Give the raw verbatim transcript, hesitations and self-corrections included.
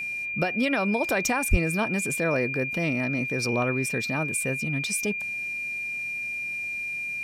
But, you know, multitasking is not necessarily a good thing. I mean, there's a lot of research now that says, you know, just stay